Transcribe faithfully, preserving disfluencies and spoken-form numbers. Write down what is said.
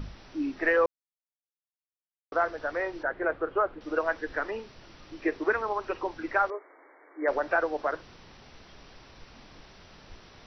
y creo darme tamén daquelas persoas que estuveron antes que a min e que estuveron en momentos complicados e aguantaron o partido.